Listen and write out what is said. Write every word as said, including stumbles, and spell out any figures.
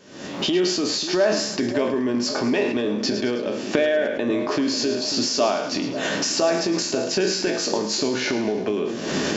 He also stressed the government's commitment to build a fair and inclusive society, citing statistics on social mobility.